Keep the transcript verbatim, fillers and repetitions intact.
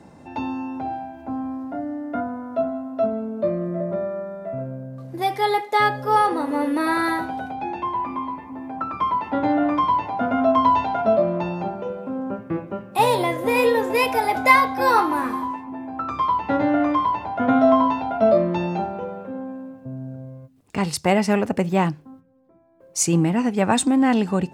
Δέκα λεπτά ακόμα, μαμά. Έλα, θέλω δέκα λεπτά ακόμα. Καλησπέρα σε όλα τα παιδιά. Σήμερα θα διαβάσουμε ένα αλληγορικό